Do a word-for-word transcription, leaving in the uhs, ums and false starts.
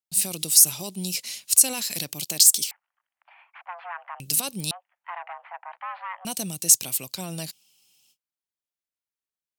fiordów zachodnich w celach reporterskich. Spędziłam tam dwa dni, robiąc reportaże na tematy spraw lokalnych.